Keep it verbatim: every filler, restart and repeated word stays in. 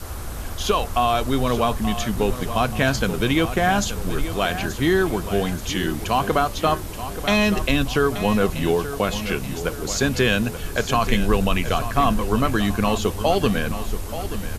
So, uh, we want to welcome you to both the podcast and the video cast. We're glad you're here. We're going to talk about stuff and answer one of your questions that was sent in at talking real money dot com. But remember, you can also call them in